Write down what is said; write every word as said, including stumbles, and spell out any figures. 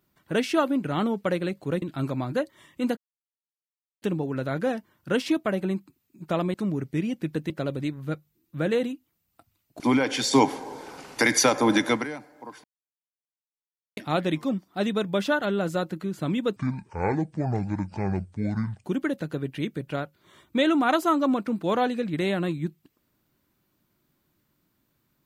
ரஷ்யாவின் ராணுவ படைகளை குறைக்கும் அங்கமாக இந்த திரும்ப உள்ளதாக ரஷ்ய படைகளின் தலைமைக்கும் ஒரு பெரிய திட்டத்தை தளபதி வலேரி ஆதரிக்கும் அதிபர் பஷார் அல் அசாத்துக்கு சமீபத்தில் ஆலப்போ நகருக்கான போரில் குறிப்பிடத்தக்க வெற்றியை பெற்றார். மேலும் அரசாங்கம் மற்றும் போராளிகள் இடையேயான